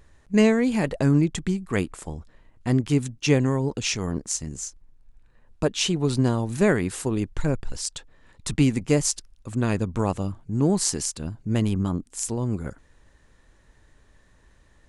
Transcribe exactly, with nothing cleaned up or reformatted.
Mary had only to be grateful and give general assurances. But she was now very fully purposed to be the guest of neither brother nor sister many months longer.